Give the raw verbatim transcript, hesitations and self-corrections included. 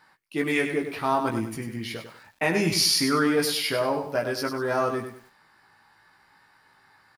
Give me a good comedy T V show. Any serious show that isn't reality,